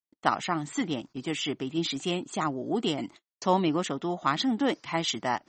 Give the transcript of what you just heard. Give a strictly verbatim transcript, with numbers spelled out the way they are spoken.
早上四点，也就是北京时间下午五点，从美国首都华盛顿开始的